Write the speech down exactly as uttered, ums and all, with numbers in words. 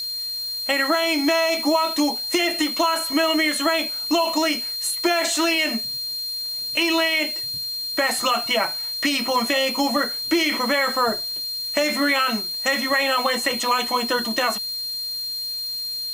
And the rain may go up to fifty plus millimeters of rain locally, especially in inland. Best luck to you, people in Vancouver. Be prepared for heavy rain on, heavy rain on Wednesday, July twenty-third, two thousand